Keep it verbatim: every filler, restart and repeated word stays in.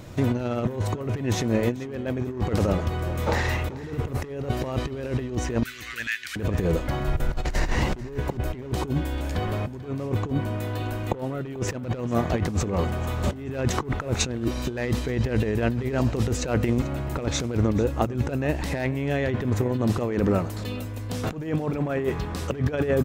Rose gold finishing എന്നിവയെല്ലാം ഇതിൽ ഉൾപ്പെട്ടതാണ്. ഇതിലൊരു പ്രത്യേകത പാർട്ടി വെയറായിട്ട് യൂസ് ചെയ്യാൻ പ്രത്യേകത. ഇത് കുട്ടികൾക്കും മുതിർന്നവർക്കും കോമൺ ആയിട്ട് യൂസ് ചെയ്യാൻ പറ്റാവുന്ന ഐറ്റംസുകളാണ്. ഈ രാജ്കോട്ട് കളക്ഷനിൽ ലൈറ്റ് വെയിറ്റ് ആയിട്ട് രണ്ട് ഗ്രാം തൊട്ട് സ്റ്റാർട്ടിങ് കളക്ഷൻ വരുന്നുണ്ട്. അതിൽ തന്നെ ഹാങ്ങിങ് ആയ ഐറ്റംസുകളും നമുക്ക് അവൈലബിൾ ആണ്. പുതിയ മോഡലുമായി റിഗാലിയ